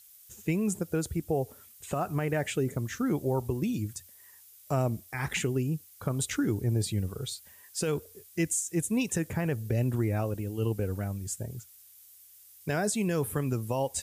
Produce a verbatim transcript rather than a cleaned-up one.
things that those people thought might actually come true or believed um, actually comes true in this universe. So it's it's neat to kind of bend reality a little bit around these things. Now, as you know from the Vault